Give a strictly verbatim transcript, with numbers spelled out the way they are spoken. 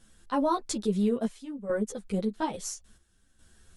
I want to give you a few words of good advice.